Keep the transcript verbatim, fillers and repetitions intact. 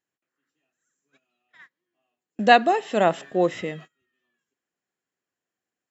добавь раф кофе